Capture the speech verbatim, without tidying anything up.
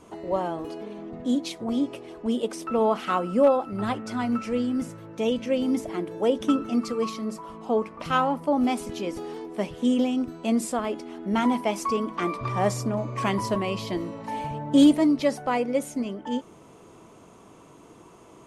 world. Each week, we explore how your nighttime dreams, daydreams, and waking intuitions hold powerful messages for healing, insight, manifesting, and personal transformation. Even just by listening each